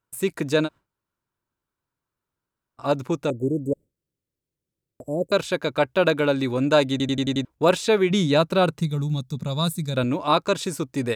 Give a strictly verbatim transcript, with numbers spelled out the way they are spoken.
ಸಿಖ್ ಜನ ಅದ್ಭುತ ಗುರುದ್ವಾ ಆಕರ್ಷಕ ಕಟ್ಟಡಗಳಲ್ಲಿ ಒಂದಾಗಿ ವರ್ಷವಿಡೀ ಯಾತ್ರಾರ್ಥಿಗಳು ಮತ್ತು ಪ್ರವಾಸಿಗರನ್ನು ಆಕರ್ಷಿಸುತ್ತಿದೆ.